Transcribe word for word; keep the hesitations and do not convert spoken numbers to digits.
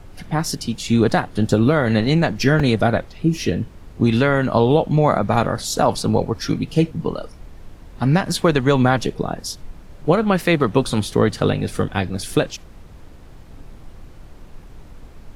capacity to adapt and to learn, and in that journey of adaptation we learn a lot more about ourselves and what we're truly capable of. And that's where the real magic lies. One of my favorite books on storytelling is from Agnes Fletcher.